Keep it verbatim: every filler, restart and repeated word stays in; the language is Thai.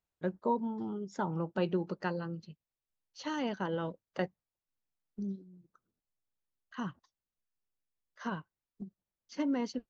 แล้วก้มส่องลงไปดูปะการังสิใช่ค่ะเราแต่อืมค่ะค่ะใช่ไหมใช่